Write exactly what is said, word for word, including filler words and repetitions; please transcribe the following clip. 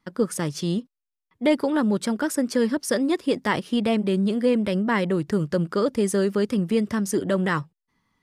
cá cược giải trí. Đây cũng là một trong các sân chơi hấp dẫn nhất hiện tại khi đem đến những game đánh bài đổi thưởng tầm cỡ thế giới với thành viên tham dự đông đảo.